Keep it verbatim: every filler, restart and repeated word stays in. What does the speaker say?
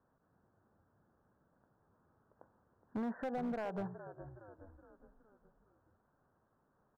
Михель Андраде.